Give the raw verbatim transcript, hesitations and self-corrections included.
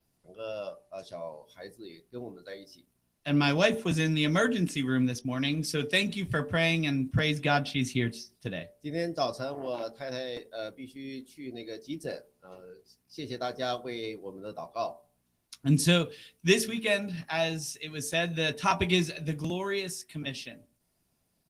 两个啊小孩子也跟我们在一起。And my wife was in the emergency room this morning, so thank you for praying and praise God she's here today. 今天早晨我太太呃必须去那个急诊，呃，谢谢大家为我们的祷告。And so this weekend, as it was said, the topic is the Glorious Commission.